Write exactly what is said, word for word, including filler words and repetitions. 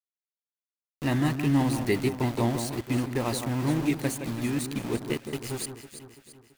La maintenance des dépendances est une opération longue et fastidieuse qui doit être exhaustive.